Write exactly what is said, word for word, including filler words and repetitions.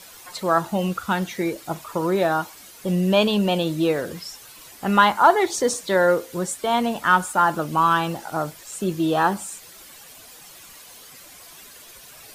to our home country of Korea in many, many years. And my other sister was standing outside the line of C V S